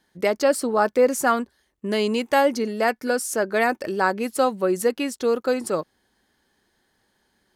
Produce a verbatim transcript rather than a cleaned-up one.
राज्याच्या सुवातेर सावन नैनीताल जिल्ल्यांतलो सगळ्यांत लागींचो वैजकी स्टोर खंयचो?